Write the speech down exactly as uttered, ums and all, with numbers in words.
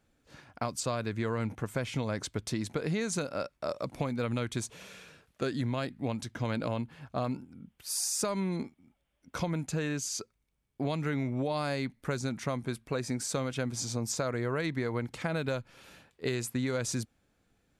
outside of your own professional expertise. But here's a, a, a point that I've noticed that you might want to comment on. Um, some commentators wondering why President Trump is placing so much emphasis on Saudi Arabia when Canada is the U S's